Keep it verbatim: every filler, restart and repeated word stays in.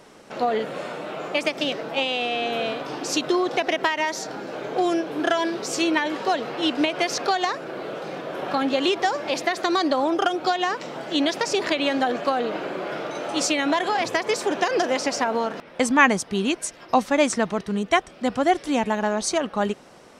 Es decir, eh, si tú te preparas un ron sin alcohol y metes cola, con hielito, estás tomando un ron cola y no estás ingiriendo alcohol. Y sin embargo, estás disfrutando de ese sabor. Smart Spirits ofereix l'oportunitat de poder triar la graduació alcohòlica